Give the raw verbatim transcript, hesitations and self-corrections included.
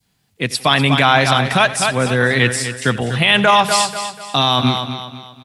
It's finding guys on cuts, whether it's dribble handoffs, um,